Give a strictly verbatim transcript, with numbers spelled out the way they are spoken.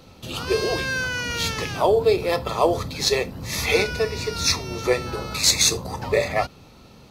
Nicht beruhigen. Ich glaube, er braucht diese väterliche Zuwendung, die sich so gut beherrscht.